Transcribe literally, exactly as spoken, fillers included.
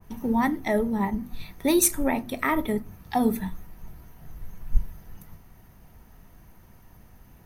one oh one. Please correct your attitude. Over.